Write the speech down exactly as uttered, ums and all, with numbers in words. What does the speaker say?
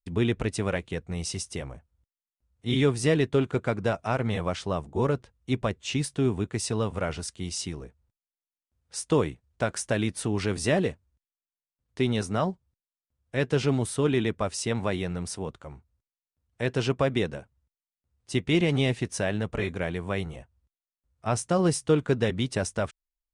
были противоракетные системы. Ее взяли только когда армия вошла в город и подчистую выкосила вражеские силы. Стой, так столицу уже взяли? Ты не знал? Это же мусолили по всем военным сводкам. Это же победа. Теперь они официально проиграли в войне. Осталось только добить оставшиеся